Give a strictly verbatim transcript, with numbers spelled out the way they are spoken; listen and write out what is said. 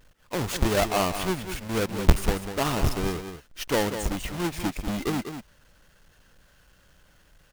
Auf der A fünf nördlich von Basel stauen sich häufig die Elben.